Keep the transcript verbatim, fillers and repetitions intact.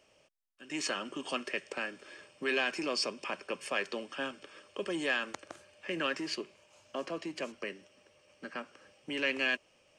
อันที่สามคือ contact time เวลาที่เราสัมผัสกับฝ่ายตรงข้ามก็พยายามให้น้อยที่สุดเอาเท่าที่จำเป็นนะครับมีรายงาน